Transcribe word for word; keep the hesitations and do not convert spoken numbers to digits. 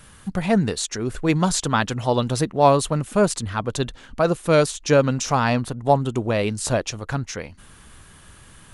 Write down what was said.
To comprehend this truth, we must imagine Holland as it was when first inhabited by the first German tribes that wandered away in search of a country.